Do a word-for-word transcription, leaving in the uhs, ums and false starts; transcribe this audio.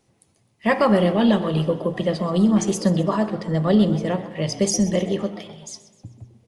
Rägavere vallavolikogu pidas oma viimase istungi vahetult enne valimisi Rakveres Wessenbergi hotellis.